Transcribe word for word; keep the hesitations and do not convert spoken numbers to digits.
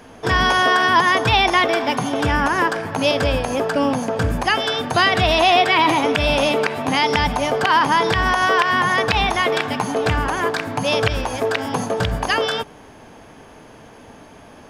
दे लड़ लगियां मेरे तू गम परे रहंदे मैं लजपाला दे लड़ लगियां मेरे